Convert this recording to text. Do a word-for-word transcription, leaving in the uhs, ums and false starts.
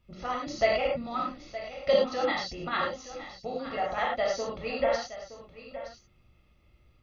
Fans d'aquest món que no són estimats, un grapat de somriures